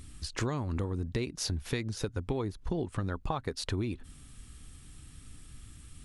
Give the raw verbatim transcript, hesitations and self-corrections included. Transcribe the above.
droned over the dates and figs that the boys pulled from their pockets to eat.